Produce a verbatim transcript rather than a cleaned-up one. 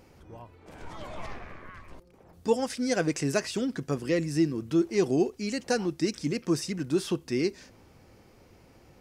Pour en finir avec les actions que peuvent réaliser nos deux héros, il est à noter qu'il est possible de sauter